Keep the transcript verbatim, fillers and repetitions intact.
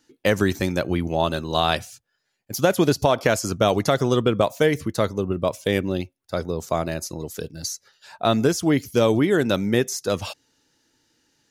everything that we want in life. And so that's what this podcast is about. We talk a little bit about faith. We talk a little bit about family. We talk a little finance and a little fitness. Um, this week, though, we are in the midst of